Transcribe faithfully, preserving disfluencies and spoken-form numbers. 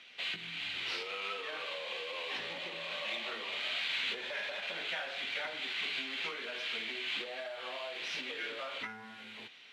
The cars you go, you just put the recording, that's pretty good. Yeah, right. See you.